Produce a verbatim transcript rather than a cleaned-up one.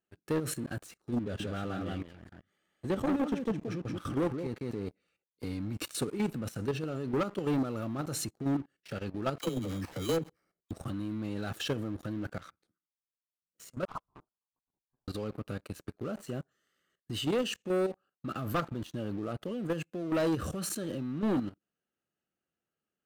יותר שנאת סיכון בהשוואה לאמריקאים. זה יכול להיות שיש פה פשוט מחלוקת מקצועית בשדה של הרגולטורים על רמת הסיכון שהרגולטורים בממשלות מוכנים לאפשר ומוכנים לקחת. הסיבה זורק אותה כספקולציה, זה שיש פה מאבק בין שני רגולטורים, ויש פה אולי חוסר אמון